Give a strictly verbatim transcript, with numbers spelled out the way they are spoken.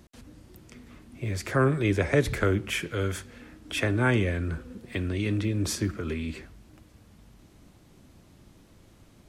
He is currently the head coach of Chennaiyin in the Indian Super League.